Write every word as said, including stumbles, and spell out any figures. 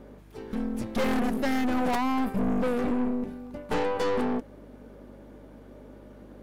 to get anything I want from me.